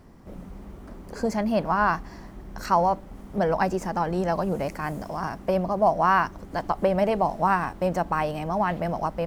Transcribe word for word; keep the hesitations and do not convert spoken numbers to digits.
คือฉันเห็นว่าเขาเหมือนลง ไอ จี Story แล้วก็อยู่ด้วยกันแต่ว่าเปรมก็บอกว่าแต่เปรมไม่ได้บอกว่าเปรมจะไปไงเมื่อวานเปรมบอกว่าเปรม